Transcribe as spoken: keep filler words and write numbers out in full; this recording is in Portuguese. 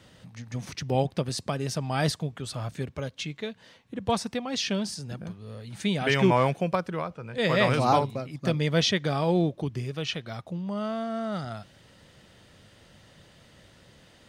de, de um futebol que talvez se pareça mais com o que o Sarrafeiro pratica, ele possa ter mais chances, né? É. Enfim, acho Bem que... Bem ou mal é um compatriota, né? É, Pode dar um claro, claro, e claro. também vai chegar, o Kudê vai chegar com uma...